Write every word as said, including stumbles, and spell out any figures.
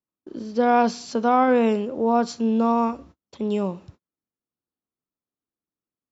The Siren was not new.